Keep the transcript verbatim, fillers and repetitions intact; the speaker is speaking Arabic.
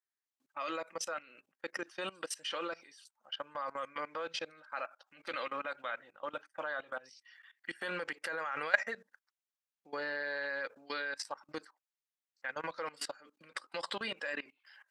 هقول لك مثلا فكرة فيلم، بس مش هقول لك اسمه عشان ما ما ما نبانش ان انا حرقته. ممكن اقوله لك بعدين، اقول لك اتفرج عليه بعدين. في فيلم بيتكلم عن واحد و... وصاحبته. يعني هما كانوا متصاحب... مت- مخطوبين تقريبا.